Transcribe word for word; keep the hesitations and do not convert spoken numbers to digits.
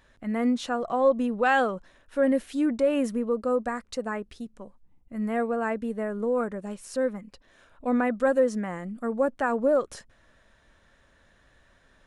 and then shall all be well, for in a few days we will go back to thy people, and there will I be their lord, or thy servant, or my brother's man, or what thou wilt.